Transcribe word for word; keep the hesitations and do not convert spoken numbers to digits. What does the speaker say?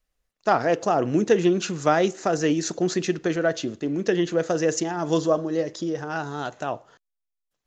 Tá, é claro, muita gente vai fazer isso com sentido pejorativo. Tem muita gente que vai fazer assim, ah, vou zoar a mulher aqui, ah, ah, tal.